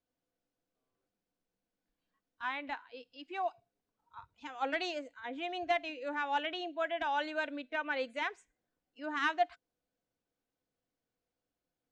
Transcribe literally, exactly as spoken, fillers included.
And if you have already, assuming that you have already imported all your midterm or exams, you have that